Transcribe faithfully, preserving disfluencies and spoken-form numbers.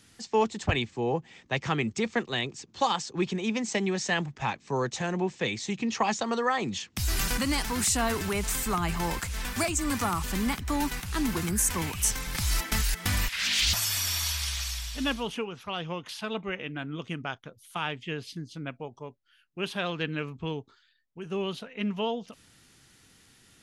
four to twenty-four. They come in different lengths. Plus, we can even send you a sample pack for a returnable fee so you can try some of the range. The Netball Show with Flyhawk, raising the bar for netball and women's sport. The Netball Show with Flyhawk, celebrating and looking back at five years since the Netball Cup was held in Liverpool with those involved.